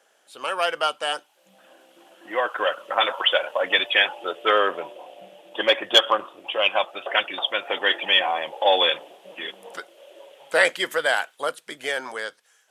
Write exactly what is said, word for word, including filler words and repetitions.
So am I right about that? You are correct, one hundred percent. If I get a chance to serve and to make a difference and try and help this country that's been so great to me, I am all in. Thank you. Thank you for that. Let's begin with